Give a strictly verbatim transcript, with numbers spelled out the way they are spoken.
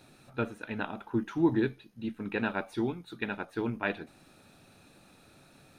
dass es eine Art Kultur gibt, die von Generation zu Generation weitergeht.